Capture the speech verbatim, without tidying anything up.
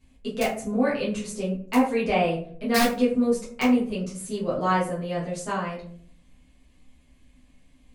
It gets more interesting every day, and I'd give most anything to see what lies on the other side.